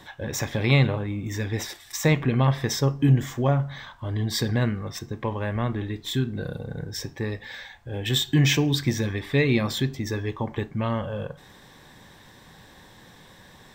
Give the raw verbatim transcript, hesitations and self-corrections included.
Euh, ça fait rien, là. Ils avaient simplement fait ça une fois en une semaine. C'était pas vraiment de l'étude. Euh, C'était euh, juste une chose qu'ils avaient fait et ensuite ils avaient complètement... Euh,